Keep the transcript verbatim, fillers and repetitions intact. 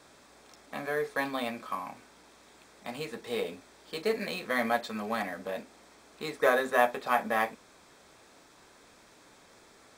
and very friendly and calm. And he's a pig. He didn't eat very much in the winter, but he's got his appetite back.